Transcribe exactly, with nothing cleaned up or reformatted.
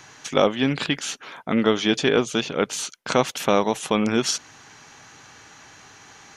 Jugoslawienkriegs engagierte er sich als Kraftfahrer von Hilfsorganisationen.